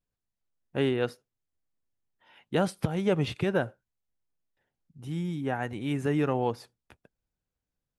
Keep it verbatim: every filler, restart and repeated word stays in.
هي يا اسطى، يا اسطى هي مش كده. دي يعني ايه زي رواسب.